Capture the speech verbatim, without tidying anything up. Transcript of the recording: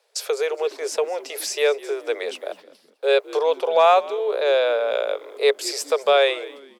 se fazer uma utilização muito eficiente da mesma. Por outro lado, é preciso também